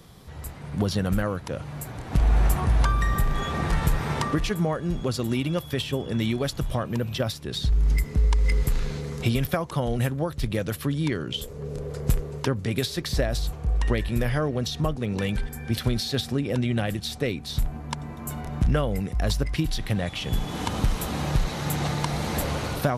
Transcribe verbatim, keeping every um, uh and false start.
was in America. Richard Martin was a leading official in the U S Department of Justice. He and Falcone had worked together for years. Their biggest success, breaking the heroin smuggling link between Sicily and the United States, known as the Pizza Connection.